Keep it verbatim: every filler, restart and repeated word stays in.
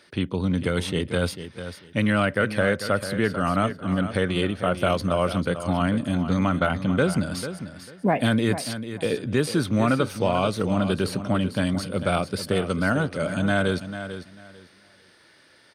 people who negotiate this. And you're like, okay, it sucks to be a grown-up. I'm going to pay the eighty-five thousand dollars in Bitcoin, and boom, I'm back in business. Right. And it's right. It, this is one of the flaws or one of the disappointing things about the state of America, and that is